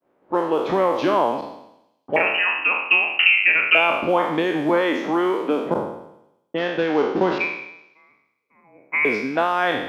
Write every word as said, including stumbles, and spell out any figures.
from Latrell Jones. At that point, midway through the and they would push is nine.